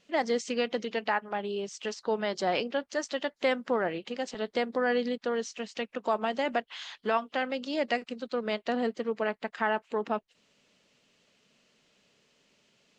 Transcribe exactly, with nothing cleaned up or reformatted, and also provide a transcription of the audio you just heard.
না যে সিগারেটটা দুইটা টান মারিয়ে স্ট্রেস কমে যায়, এটা জাস্ট এটা টেম্পোরারি, ঠিক আছে? এটা টেম্পোরারিলি তোর স্ট্রেসটা একটু কমায় দেয়, বাট লং টার্মে গিয়ে এটা কিন্তু তোর মেন্টাল হেলথের উপর একটা খারাপ প্রভাব